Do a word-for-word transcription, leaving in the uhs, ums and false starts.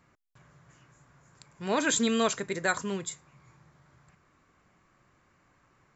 можешь немножко передохнуть